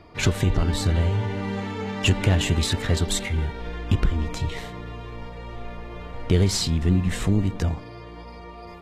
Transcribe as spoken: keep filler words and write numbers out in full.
Chauffé par le soleil, je cache des secrets obscurs et primitifs. Des récits venus du fond des temps,